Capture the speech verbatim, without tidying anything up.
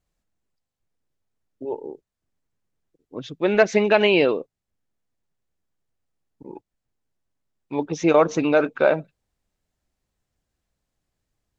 वो, वो सुखविंदर सिंह का नहीं है वो वो किसी और सिंगर का है।